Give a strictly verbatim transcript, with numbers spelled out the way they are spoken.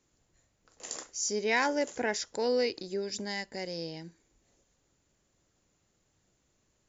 сериалы про школы южная корея